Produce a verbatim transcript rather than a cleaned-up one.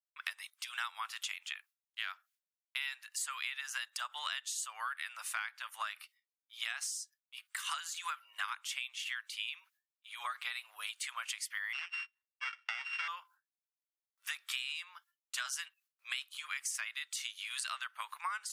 and they do not want to change it. Yeah. And so it is a double-edged sword in the fact of, like, yes, because you have not changed your team, you are getting way too much experience, but also the game doesn't make you excited to use other Pokemon,